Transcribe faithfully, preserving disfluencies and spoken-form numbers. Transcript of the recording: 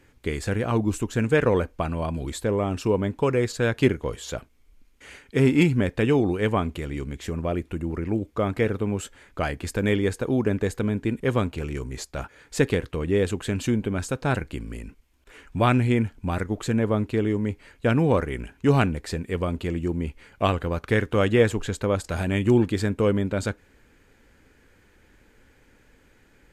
Keisari Augustuksen verollepanoa muistellaan Suomen kodeissa ja kirkoissa. Ei ihme, että jouluevankeliumiksi on valittu juuri Luukkaan kertomus kaikista neljästä Uuden testamentin evankeliumista. Se kertoo Jeesuksen syntymästä tarkimmin. Vanhin, Markuksen evankeliumi, ja nuorin, Johanneksen evankeliumi, alkavat kertoa Jeesuksesta vasta hänen julkisen toimintansa